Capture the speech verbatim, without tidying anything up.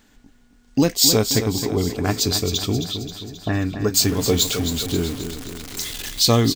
Let's uh, take a look at where we can access those tools, and let's see what those tools do. So